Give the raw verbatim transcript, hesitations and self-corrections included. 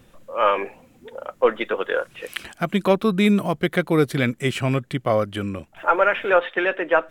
অর্জিত হতে যাচ্ছে। আপনি কতদিন অপেক্ষা করেছিলেন এই সনদটি পাওয়ার জন্য? আমার আসলে অস্ট্রেলিয়াতে